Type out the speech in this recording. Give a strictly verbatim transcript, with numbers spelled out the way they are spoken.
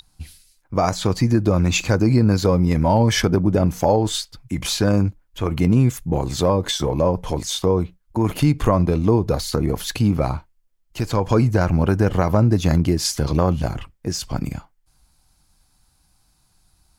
و اساتید دانشکده نظامی ما شده بودن فاست، ایبسن، تورگنیف، بالزاک، زولا، تولستوی، گورکی، پراندلو، داستایوفسکی و کتاب‌هایی در مورد روند جنگ استقلال در اسپانیا.